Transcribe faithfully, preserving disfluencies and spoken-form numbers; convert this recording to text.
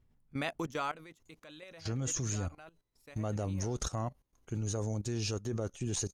Je me souviens, Madame Vautrin, que nous avons déjà débattu de cette